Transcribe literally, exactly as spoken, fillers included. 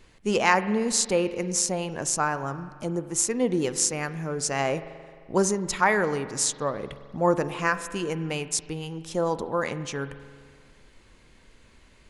The Agnew State Insane Asylum in the vicinity of San Jose was entirely destroyed, more than half the inmates being killed or injured.